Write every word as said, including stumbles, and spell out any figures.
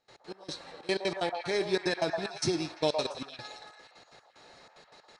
e l'Evangelio della misericordia.